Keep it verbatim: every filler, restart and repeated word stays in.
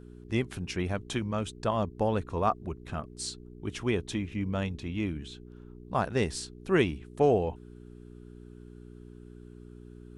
The infantry have two most diabolical upward cuts, which we are too humane to use. Like this. Three, four.